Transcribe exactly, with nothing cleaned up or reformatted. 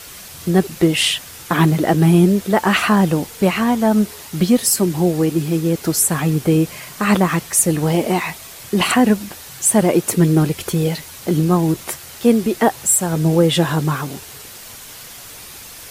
نبش عن الأمان لقى حاله بعالم بيرسم هو نهاياته السعيدة على عكس الواقع. الحرب سرقت منه الكتير، الموت كان بأقسى مواجهة معه.